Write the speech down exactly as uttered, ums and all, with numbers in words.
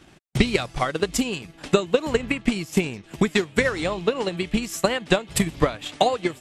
Be a part of the team, the Little M V Ps team, with your very own Little M V P Slam Dunk Toothbrush. All your